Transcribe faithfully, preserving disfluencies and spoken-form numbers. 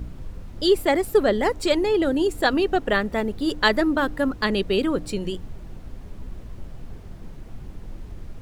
ఈ సరస్సు వల్ల చెన్నైలోని సమీప ప్రాంతానికి అదంబాక్కం అనే పేరు వచ్చింది.